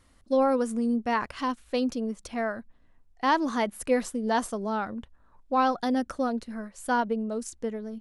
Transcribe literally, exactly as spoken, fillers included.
Laura was leaning back, half fainting with terror. Adelheid scarcely less alarmed, while Enna clung to her, sobbing most bitterly.